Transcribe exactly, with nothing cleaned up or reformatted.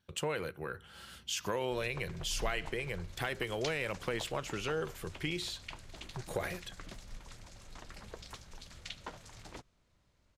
the toilet. We're scrolling and swiping and typing away in a place once reserved for peace and quiet.